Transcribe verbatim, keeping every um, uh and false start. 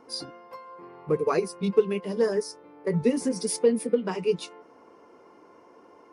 But wise people may tell us that this is dispensable baggage.